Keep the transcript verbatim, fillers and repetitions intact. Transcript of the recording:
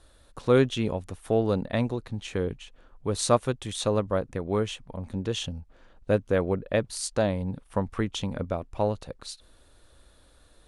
Clergy of the fallen Anglican Church were suffered to celebrate their worship on condition that they would abstain from preaching about politics.